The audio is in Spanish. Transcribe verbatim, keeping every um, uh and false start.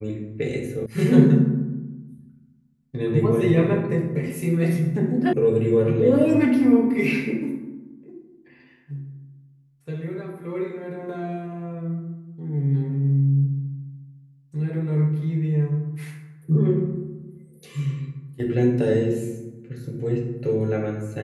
Mil pesos. Tienen ¿Cómo se cuarenta llama este mil. espécimen? Rodrigo ¡Uy, Arlequín. me equivoqué! Salió una flor y no era una... mm, no era una orquídea. ¿Qué planta es? Por supuesto, la manzana.